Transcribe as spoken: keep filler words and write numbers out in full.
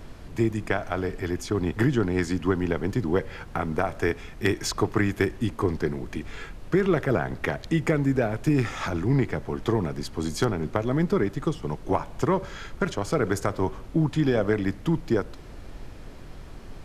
dedica alle elezioni grigionesi duemilaventidue, andate e scoprite i contenuti. Per la Calanca i candidati all'unica poltrona a disposizione nel Parlamento retico sono quattro, perciò sarebbe stato utile averli tutti a